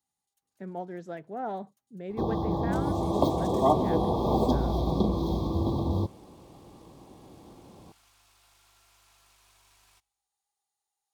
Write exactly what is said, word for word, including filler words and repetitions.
And Mulder's like, well, maybe what they found wasn't Japanese stuff.